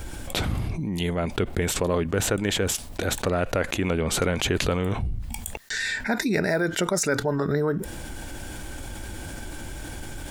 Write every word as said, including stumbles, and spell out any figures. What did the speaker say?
nyilván több pénzt valahogy beszedni, és ezt, ezt találták ki nagyon szerencsétlenül. Hát igen, erre csak azt lehet mondani, hogy